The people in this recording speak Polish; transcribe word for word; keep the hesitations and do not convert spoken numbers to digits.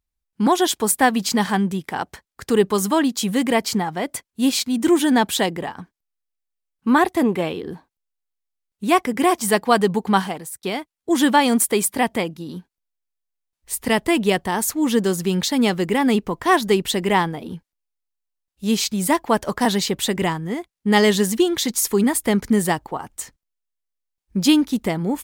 Możesz postawić na handicap, który pozwoli ci wygrać nawet, jeśli drużyna przegra. Martingale. Jak grać zakłady bukmacherskie, używając tej strategii? Strategia ta służy do zwiększenia wygranej po każdej przegranej. Jeśli zakład okaże się przegrany, należy zwiększyć swój następny zakład. Dzięki temu